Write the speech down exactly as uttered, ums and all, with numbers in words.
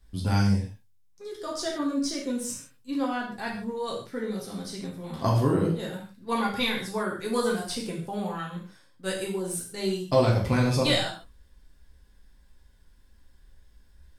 was dying? You go check on them chickens. You know, I I grew up pretty much on a chicken farm. Oh, for real? Yeah. Where my parents worked. It wasn't a chicken farm, but it was, they... Oh, like a plant or something? Yeah.